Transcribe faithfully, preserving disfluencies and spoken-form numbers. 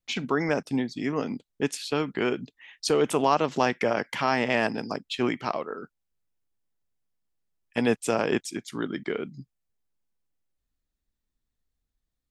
should bring that to New Zealand. It's so good. So it's a lot of like uh, cayenne and like chili powder, and it's uh it's it's really good.